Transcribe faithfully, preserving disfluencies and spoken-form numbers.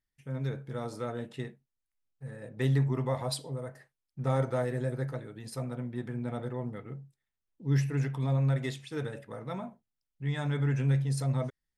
Şu dönemde evet biraz daha belki e, belli gruba has olarak dar dairelerde kalıyordu. İnsanların birbirinden haberi olmuyordu. Uyuşturucu kullananlar geçmişte de belki vardı ama dünyanın öbür ucundaki insan haberi